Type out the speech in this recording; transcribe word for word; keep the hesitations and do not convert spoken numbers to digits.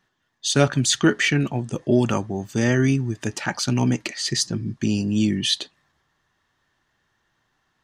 Circumscription of the order will vary with the taxonomic system being used.